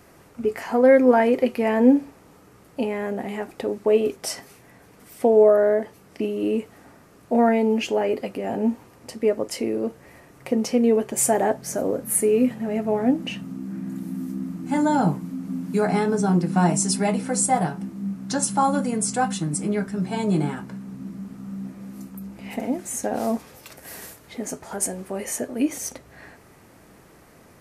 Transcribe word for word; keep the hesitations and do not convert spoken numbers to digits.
be color light again, and I have to wait for the orange light again to be able to continue with the setup. So let's see, now we have orange. Hello, your Amazon device is ready for setup. Just follow the instructions in your companion app. Okay, so she has a pleasant voice at least.